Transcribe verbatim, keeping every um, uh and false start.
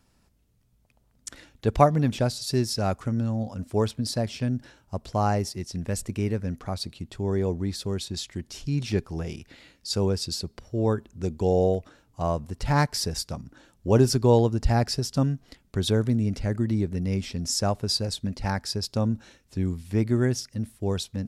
Department of Justice's uh, Criminal Enforcement Section applies its investigative and prosecutorial resources strategically so as to support the goal of the tax system. What is the goal of the tax system? Preserving the integrity of the nation's self-assessment tax system through vigorous enforcement